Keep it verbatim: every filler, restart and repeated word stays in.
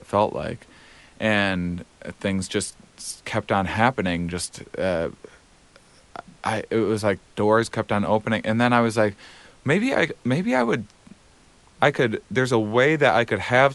felt like. And things just kept on happening. Just, uh, I, it was like doors kept on opening. And then I was like, maybe I, maybe I would, I could, there's a way that I could have